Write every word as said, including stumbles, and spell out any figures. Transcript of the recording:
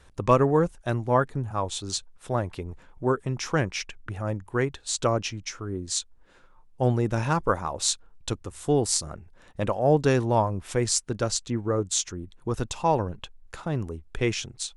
The Butterworth and Larkin houses, flanking, were entrenched behind great stodgy trees. Only the Happer house took the full sun, and all day long faced the dusty road street with a tolerant, kindly patience.